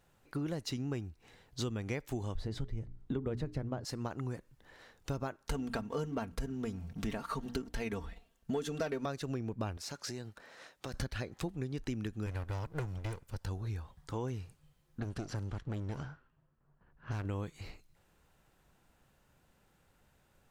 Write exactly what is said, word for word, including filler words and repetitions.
Cứ là chính mình, rồi mảnh ghép phù hợp sẽ xuất hiện. Lúc đó chắc chắn bạn sẽ mãn nguyện. Và bạn thầm cảm ơn bản thân mình vì đã không tự thay đổi. Mỗi chúng ta đều mang trong mình một bản sắc riêng. Và thật hạnh phúc nếu như tìm được người nào đó đồng điệu và thấu hiểu. Thôi, đừng tự dằn vặt mình nữa. Hà Nội.